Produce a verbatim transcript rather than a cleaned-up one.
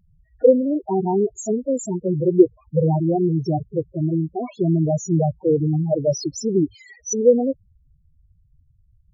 Kriminal orang santai-santai berebut berlarian mengejar truk pemerintah yang membawa sembako dengan harga subsidi. Sebelum